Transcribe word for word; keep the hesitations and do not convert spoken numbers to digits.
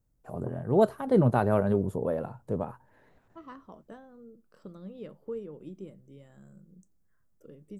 条的人。如果他这种大条人就无所谓了，对吧？他还好，但可能也会有一点点，对，毕